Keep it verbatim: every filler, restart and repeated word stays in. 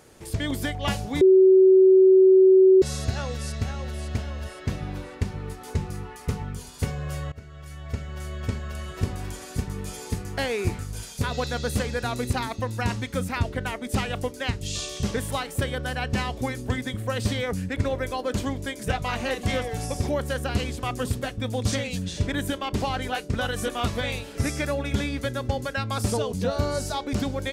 It's music like we. Hey, I would never say that I retired from rap, because how can I retire from that? Shh. It's like saying that I now quit breathing fresh air, ignoring all the true things that my head hears. Of course, as I age, my perspective will change. It is in my body like blood is in my veins. It can only leave in the moment that my soul does. I'll be doing it.